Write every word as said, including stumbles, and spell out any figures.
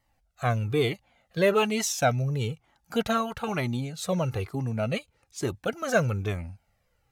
आं बे लेबानिज जामुंनि गोथाव थावनायनि समानथायखौ नुनानै जोबोद मोजां मोनदों।